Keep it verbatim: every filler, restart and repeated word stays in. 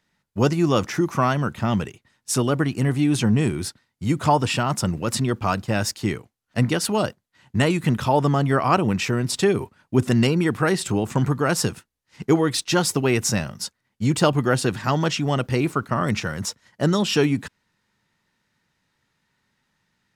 Whether you love true crime or comedy, celebrity interviews or news, you call the shots on what's in your podcast queue. And guess what? Now you can call them on your auto insurance too with the Name Your Price tool from Progressive. It works just the way it sounds. You tell Progressive how much you want to pay for car insurance, and they'll show you.